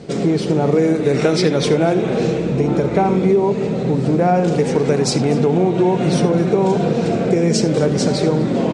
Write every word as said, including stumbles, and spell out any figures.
que es una red de alcance nacional de intercambio cultural, de fortalecimiento mutuo y sobre todo de descentralización.